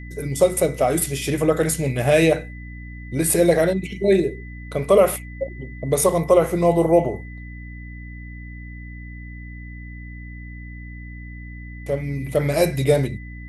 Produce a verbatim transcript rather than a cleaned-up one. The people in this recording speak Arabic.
المسلسل بتاع يوسف الشريف اللي هو كان اسمه النهايه، لسه قايل لك عليه من شويه. كان طالع فيه، بس هو كان طالع فيه ان هو دور روبوت. كان كان مأدي جامد.